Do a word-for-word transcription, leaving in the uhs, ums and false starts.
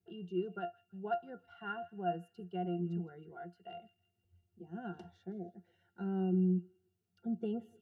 you do, but what your path was to getting to Mhm. where you are today. Yeah, sure. Um, and thanks